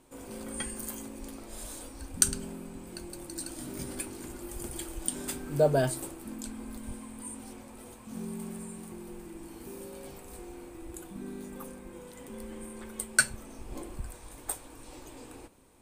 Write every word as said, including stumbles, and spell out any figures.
The best.